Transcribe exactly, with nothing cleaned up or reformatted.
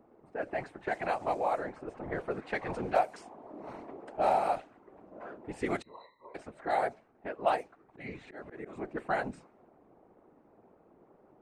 Thanks for checking out my watering system here for the chickens and ducks. Uh, if you see what you like, subscribe, hit like, please share videos with your friends.